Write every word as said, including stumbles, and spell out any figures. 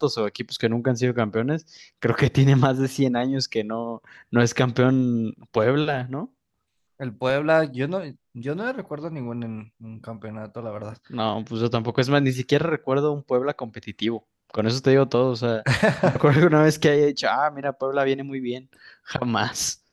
novatos o equipos que nunca han sido campeones, creo que tiene más de cien años que no, no es campeón Puebla, ¿no? El Puebla, yo no, yo no recuerdo ningún en un campeonato, la verdad. No, pues yo tampoco. Es más, ni siquiera recuerdo un Puebla competitivo. Con eso te digo todo. O sea, no recuerdo alguna vez que haya dicho, ah, mira, Puebla viene muy bien. Jamás.